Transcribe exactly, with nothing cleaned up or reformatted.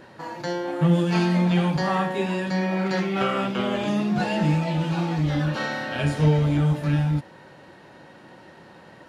Put in your pocket and not one penny. As for your friends.